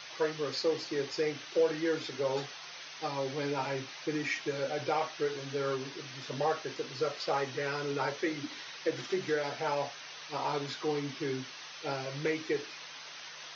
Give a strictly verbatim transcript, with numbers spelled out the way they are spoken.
Kramer Associates, Incorporated forty years ago uh, when I finished uh, a doctorate, and there was a market that was upside down, and I figured, had to figure out how uh, I was going to uh, make it